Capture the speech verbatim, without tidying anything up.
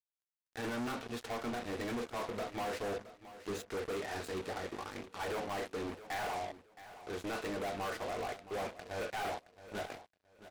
And I'm not just talking about anything, I'm just talking about Marshall just strictly as a guideline. I don't like them at all. There's nothing about Marshall I like, what, uh, at all. Nothing.